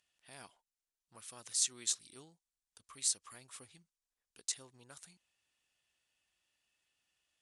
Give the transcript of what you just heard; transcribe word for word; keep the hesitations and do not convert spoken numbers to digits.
How? My father seriously ill? The priests are praying for him, but tell me nothing?